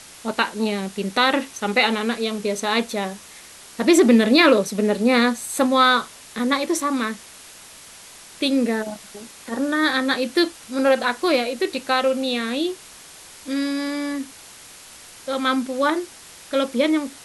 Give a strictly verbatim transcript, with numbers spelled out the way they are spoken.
otaknya pintar sampai anak-anak yang biasa aja. Tapi sebenarnya loh, sebenarnya semua anak itu sama. Tinggal karena anak itu menurut aku ya itu dikaruniai hmm, kemampuan, kelebihan yang